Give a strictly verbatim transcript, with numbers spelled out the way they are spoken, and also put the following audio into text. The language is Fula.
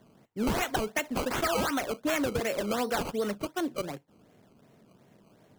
neeɓal tati so tawama e temedere e nogas wona capanɗe nayyi